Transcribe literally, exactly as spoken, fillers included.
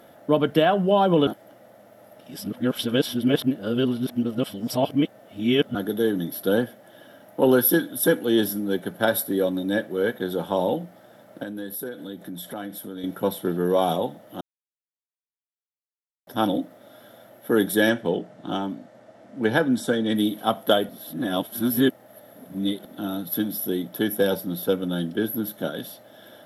Robert Dow, why will it? Here. No, good evening, Steve. Well, there simply isn't the capacity on the network as a whole, and there's certainly constraints within Cross River Rail uh, Tunnel. For example, um, we haven't seen any updates now since, uh, since the two thousand seventeen business case